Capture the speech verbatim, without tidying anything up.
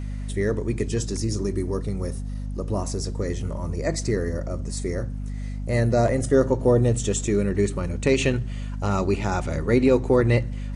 sphere, but we could just as easily be working with Laplace's equation on the exterior of the sphere. And uh, in spherical coordinates, just to introduce my notation, uh, we have a radial coordinate,